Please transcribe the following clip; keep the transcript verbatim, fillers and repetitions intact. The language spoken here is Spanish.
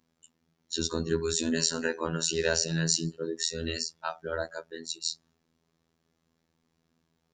Sus contribuciones son reconocidas en las introducciones a "Flora Capensis".